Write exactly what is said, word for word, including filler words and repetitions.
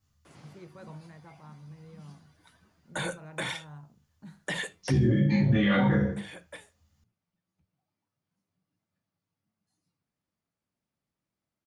Sí, fue como una etapa medio desorganizada. Sí, di- diga que